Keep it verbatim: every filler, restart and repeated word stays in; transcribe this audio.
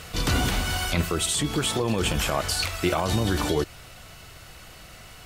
And for super slow motion shots, the Osmo records